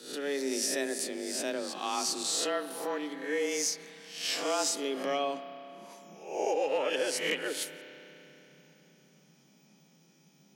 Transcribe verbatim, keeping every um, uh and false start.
Crazy, sent it to me. He said it was awesome. Served forty degrees. Trust me, bro. Oh, yes,